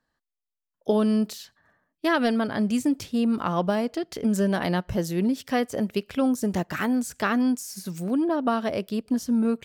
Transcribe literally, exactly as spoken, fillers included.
Und ja, wenn man an diesen Themen arbeitet, im Sinne einer Persönlichkeitsentwicklung, sind da ganz, ganz wunderbare Ergebnisse möglich.